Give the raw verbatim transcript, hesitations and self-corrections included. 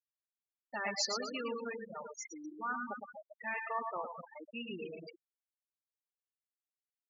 大嫂要去牛池灣綠塘街嗰度買啲嘢。